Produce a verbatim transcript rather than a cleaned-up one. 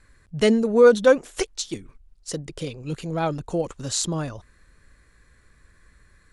"Then the words don't fit you," said the king, looking round the court with a smile.